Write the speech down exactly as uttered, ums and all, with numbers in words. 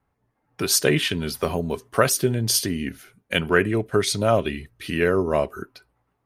The station is the home of Preston and Steve and radio personality Pierre Robert.